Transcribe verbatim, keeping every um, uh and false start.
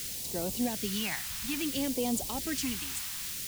grow throughout the year, giving amp bands opportunities